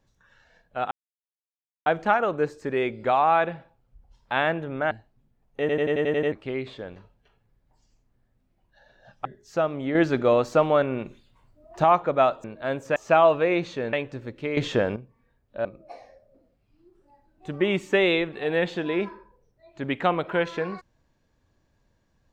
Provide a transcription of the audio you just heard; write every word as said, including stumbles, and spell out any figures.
Uh, I've titled this today, God and Man in Education. Some years ago, someone talked about and said salvation, sanctification. Um, to be saved initially, to become a Christian,